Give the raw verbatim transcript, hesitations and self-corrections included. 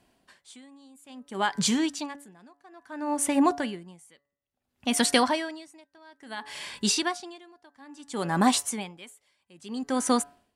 衆議院選挙はじゅういちがつなのかの可能性もというニュース。えそしておはようニュースネットワークは石破茂元幹事長生出演です。自民党総裁